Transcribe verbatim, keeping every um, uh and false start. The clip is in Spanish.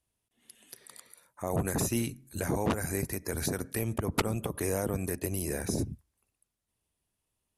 Aun así, las obras de este tercer templo pronto quedaron detenidas.